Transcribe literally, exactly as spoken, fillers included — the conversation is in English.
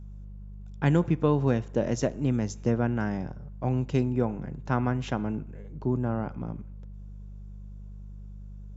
I know people who have the exact name as Devan Nair, Ong Keng Yong and Tharman Shanmugaratnam